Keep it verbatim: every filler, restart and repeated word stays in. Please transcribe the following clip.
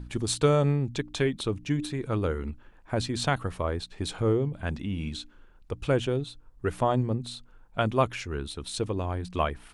To the stern dictates of duty alone has he sacrificed his home and ease, the pleasures, refinements, and luxuries of civilized life.